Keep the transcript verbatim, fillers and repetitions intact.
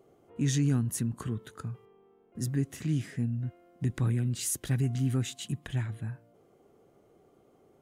i żyjącym krótko, zbyt lichym, by pojąć sprawiedliwość i prawa.